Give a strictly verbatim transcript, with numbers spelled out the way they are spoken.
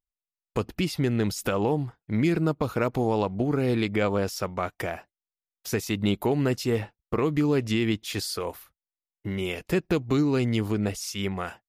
Под письменным столом мирно похрапывала бурая легавая собака. В соседней комнате пробило девять часов. Нет, это было невыносимо.